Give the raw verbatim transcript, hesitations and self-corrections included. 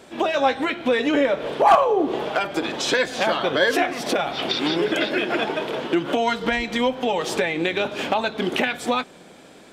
Play it like Rick playing, you hear, woo! After the chest chop, After baby. After the chest chop. Them fours banged you a floor stain, nigga. I'll let them caps lock.